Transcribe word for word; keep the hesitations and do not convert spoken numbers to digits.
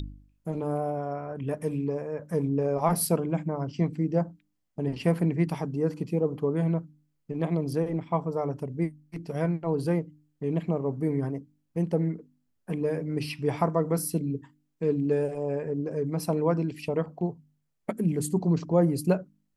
انا ال- ال- العصر اللي احنا عايشين فيه ده، انا شايف ان في تحديات كتيره بتواجهنا، ان احنا ازاي نحافظ على تربيه عيالنا، وازاي ان احنا نربيهم. يعني انت م- ال- مش بيحاربك بس ال ال ال مثلا الواد اللي في شارعكم اللي سلوكه مش كويس، لا،